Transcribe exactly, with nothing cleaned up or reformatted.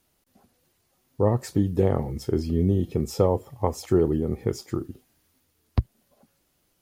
Roxby Downs is unique in South Australian history.